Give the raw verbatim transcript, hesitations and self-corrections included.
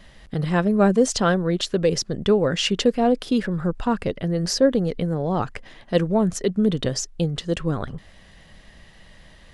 and having by this time reached the basement door, she took out a key from her pocket and, inserting it in the lock, at once admitted us into the dwelling.